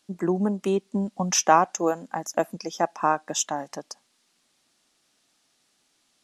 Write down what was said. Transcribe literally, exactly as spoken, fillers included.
Blumenbeeten und Statuen als öffentlicher Park gestaltet.